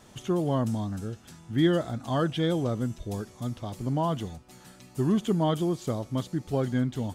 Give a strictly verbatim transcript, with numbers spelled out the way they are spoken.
Rooster alarm monitor via an R J eleven port on top of the module. The Rooster module itself must be plugged into a